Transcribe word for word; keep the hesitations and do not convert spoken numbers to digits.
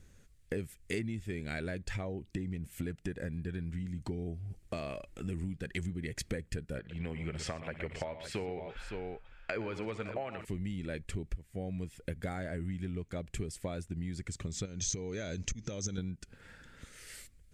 if anything, I liked how Damien flipped it and didn't really go uh, the route that everybody expected, that, you know, you're going to sound like your pop. So so it was, it was an honor for me, like, to perform with a guy I really look up to as far as the music is concerned. So, yeah, in two thousand